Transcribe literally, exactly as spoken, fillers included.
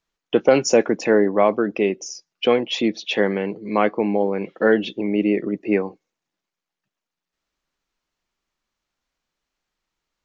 Defense Secretary Robert Gates, Joint Chiefs Chairman Michael Mullen urged immediate repeal.